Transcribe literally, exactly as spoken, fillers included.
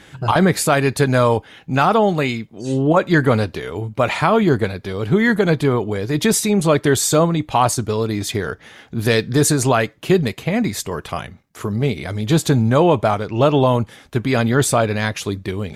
I'm excited to know not only what you're going to do, but how you're going to do it, who you're going to do it with. It just seems like there's so many possibilities here that this is like kid in a candy store time for me. I mean, just to know about it, let alone to be on your side and actually doing it.